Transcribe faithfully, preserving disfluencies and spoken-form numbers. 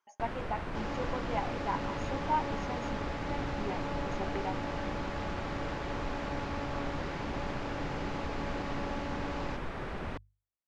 Astaketak, intxokotea eta azota izan zituzten biak, esaterako.